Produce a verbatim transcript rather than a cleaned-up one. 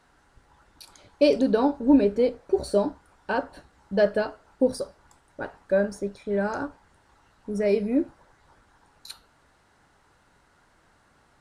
Et dedans, vous mettez pourcent app data pourcent. Voilà, comme c'est écrit là. Vous avez vu?